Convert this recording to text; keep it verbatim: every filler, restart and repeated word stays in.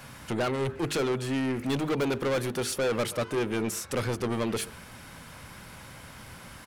szlugami. Uczę ludzi, niedługo będę prowadził też swoje warsztaty, więc trochę zdobywam doświadczenie.